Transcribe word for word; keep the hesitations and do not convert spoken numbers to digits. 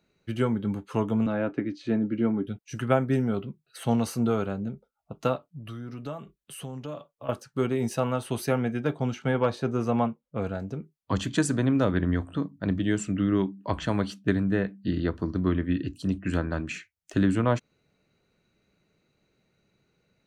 Biliyor muydun bu programın hayata geçeceğini biliyor muydun? Çünkü ben bilmiyordum. Sonrasında öğrendim. Hatta duyurudan sonra artık böyle insanlar sosyal medyada konuşmaya başladığı zaman öğrendim. Açıkçası benim de haberim yoktu. Hani biliyorsun duyuru akşam vakitlerinde e, yapıldı. Böyle bir etkinlik düzenlenmiş. Televizyonu aç